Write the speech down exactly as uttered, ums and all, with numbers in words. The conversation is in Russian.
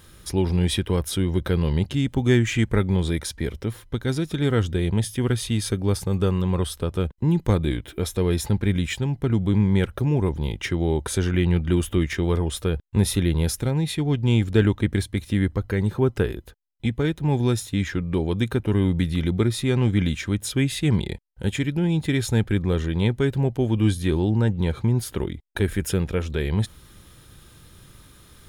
Сложную ситуацию в экономике и пугающие прогнозы экспертов, показатели рождаемости в России, согласно данным Росстата, не падают, оставаясь на приличном по любым меркам уровне, чего, к сожалению, для устойчивого роста населения страны сегодня и в далекой перспективе пока не хватает. И поэтому власти ищут доводы, которые убедили бы россиян увеличивать свои семьи. Очередное интересное предложение по этому поводу сделал на днях Минстрой. Коэффициент рождаемости